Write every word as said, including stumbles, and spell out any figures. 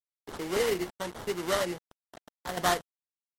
So really, this one should run at about